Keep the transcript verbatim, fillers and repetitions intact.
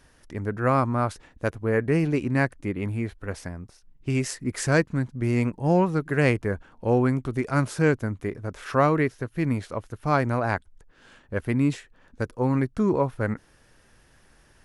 in the dramas that were daily enacted in his presence, his excitement being all the greater owing to the uncertainty that shrouded the finish of the final act, a finish that only too often